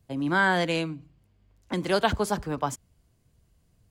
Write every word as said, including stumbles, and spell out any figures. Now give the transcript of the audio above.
de mi madre, entre otras cosas que me pasaron.